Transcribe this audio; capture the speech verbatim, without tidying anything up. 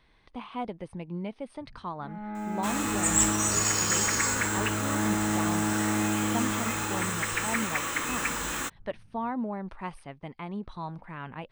The head of this magnificent column, long branches raced outward and downward, sometimes forming a palm-like crown, but far more impressive than any palm crown I